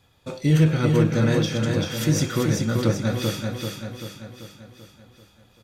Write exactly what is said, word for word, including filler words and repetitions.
irreparable damage to their physical and mental health.